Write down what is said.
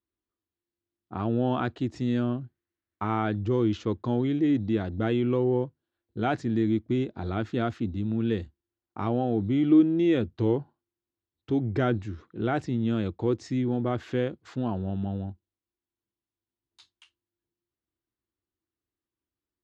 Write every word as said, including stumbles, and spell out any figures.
àwọn akitiyan Àjọ Ìṣọ̀kan Orílẹ̀-èdè Àgbáyé lọ́wọ́ láti lè rí pé àlàáfíà fìdí múlẹ̀. Àwọn òbí ló ní ẹ̀tọ́ tó ga jù láti yan ẹ̀kọ́ tí wọ́n bá fẹ́ fún àwọn ọmọ wọn.